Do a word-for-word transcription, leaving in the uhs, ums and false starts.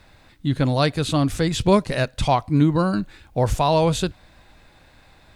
You can like us on Facebook at Talk New Bern or follow us at